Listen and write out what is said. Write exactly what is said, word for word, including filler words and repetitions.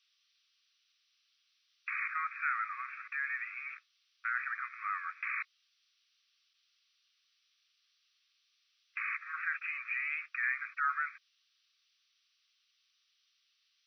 four fifteen G, gang disturbance.